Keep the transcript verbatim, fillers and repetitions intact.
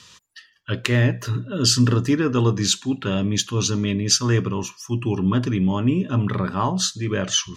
Aquest es retira de la disputa amistosament i celebra el futur matrimoni amb regals diversos.